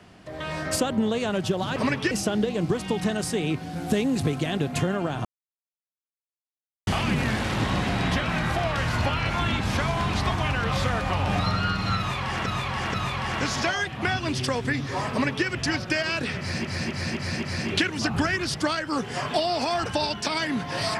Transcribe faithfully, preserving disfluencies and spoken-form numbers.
Suddenly, on a July get Sunday in Bristol, Tennessee, things began to turn around. Oh, yeah. John Force finally shows the winner's circle. This is Eric Medlin's trophy. I'm going to give it to his dad. Kid was the greatest driver, all hard of all time.